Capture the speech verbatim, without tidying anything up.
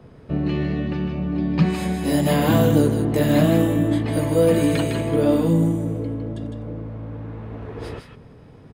And I look down at what he wrote.